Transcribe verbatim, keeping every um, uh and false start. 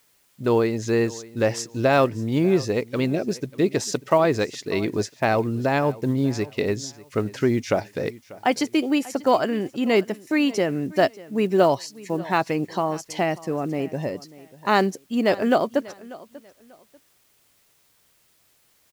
noises, less loud music. I mean, that was the biggest surprise, actually. It was how loud the music is from through traffic. I just think we've forgotten, you know, the freedom that we've lost from having cars tear through our neighbourhood. And, you know, a lot of the